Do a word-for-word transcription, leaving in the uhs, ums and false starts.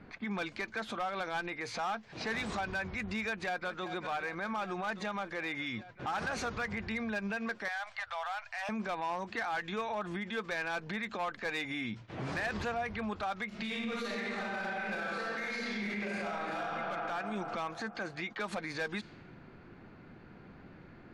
की मलकियत का सुराग लगाने के साथ शरीफ खानदान की दीगर जायदादों के बारे में मालूमात जमा करेगी। आला सतह की टीम लंदन में क़याम के दौरान अहम गवाहों के ऑडियो और वीडियो बयानात भी रिकॉर्ड करेगी। नैब ज़राए के मुताबिक टीम को बरतानवी हुक्काम से तस्दीक का फरीजा भी